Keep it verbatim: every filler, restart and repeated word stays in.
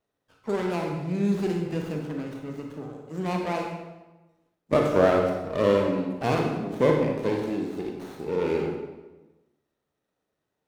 who are now using disinformation as a tool. Isn't that right? That's right. Um, and in certain cases, it's uh,